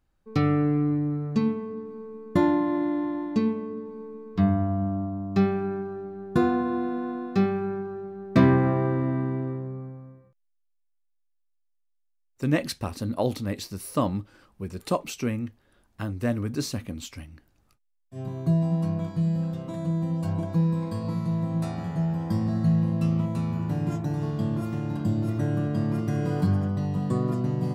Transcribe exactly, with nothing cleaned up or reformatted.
The next pattern alternates the thumb with the top string and then with the second string.